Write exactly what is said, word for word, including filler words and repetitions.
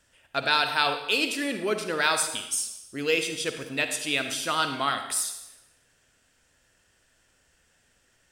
about how Adrian Wojnarowski's relationship with Nets G M Sean Marks